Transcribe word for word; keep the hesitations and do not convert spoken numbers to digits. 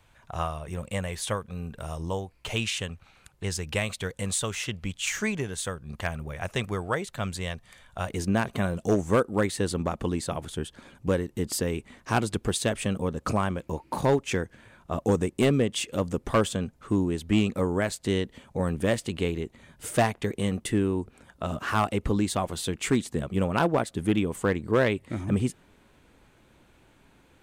uh, you know, in a certain uh, location is a gangster, and so should be treated a certain kind of way. I think where race comes in uh, is not kind of an overt racism by police officers, but it, it's a, how does the perception or the climate or culture uh, or the image of the person who is being arrested or investigated factor into uh, how a police officer treats them? You know, when I watched the video of Freddie Gray, uh-huh. I mean, he's